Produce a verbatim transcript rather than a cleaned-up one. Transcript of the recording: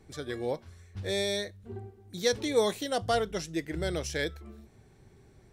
σαν και εγώ, ε, γιατί όχι να πάρει το συγκεκριμένο set